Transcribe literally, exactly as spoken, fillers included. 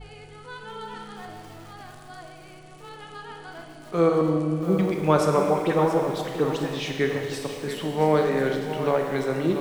Euh, oui, oui, moi ça m'a manqué énormément parce que comme je t'ai dit, je suis quelqu'un qui sortait souvent et euh, j'étais toujours avec mes amis.